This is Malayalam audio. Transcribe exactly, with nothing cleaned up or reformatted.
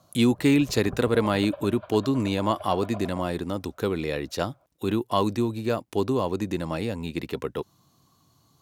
യുകെയിൽ ചരിത്രപരമായി ഒരു പൊതുനിയമ അവധിദിനമായിരുന്ന ദുഃഖവെള്ളിയാഴ്ച ഒരു ഔദ്യോഗിക പൊതു അവധിദിനമായി അംഗീകരിക്കപ്പെട്ടു.